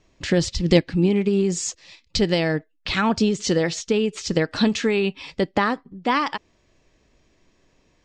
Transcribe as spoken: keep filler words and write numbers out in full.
interest to their communities, to their counties, to their states, to their country, that that, that